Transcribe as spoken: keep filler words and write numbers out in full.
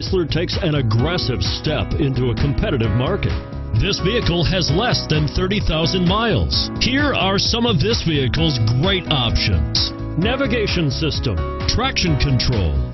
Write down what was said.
Chrysler takes an aggressive step into a competitive market. This vehicle has less than thirty thousand miles. Here are some of this vehicle's great options: navigation system, traction control,